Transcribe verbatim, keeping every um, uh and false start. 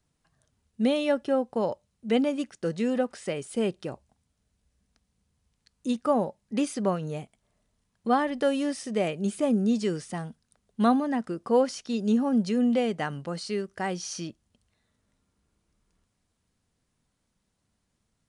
名誉教皇ベネディクトじゅうろくせい逝去。以降リスボンへ。ワールドユースデーにせんにじゅうさん。まもなく公式日本巡礼団募集開始。